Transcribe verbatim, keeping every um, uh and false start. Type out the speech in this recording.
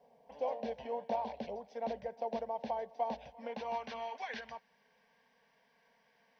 Talk the future, youths in the ghetto, what am I fight for? Me don't know why them a